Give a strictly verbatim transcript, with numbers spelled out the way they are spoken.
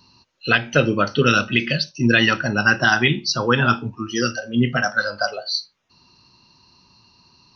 L'acta d'obertura de pliques tindrà lloc en la data hàbil següent a la conclusió del termini per a presentar-les.